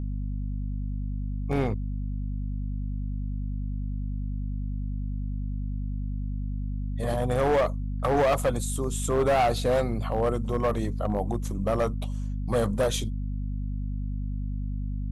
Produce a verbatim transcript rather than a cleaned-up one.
إمم. يعني هو هو قفل السوق السودا عشان حوار الدولار يبقى موجود في البلد وما يبدأش